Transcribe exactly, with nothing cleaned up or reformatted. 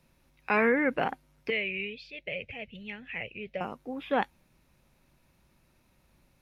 而日本对于西北太平洋海域的估算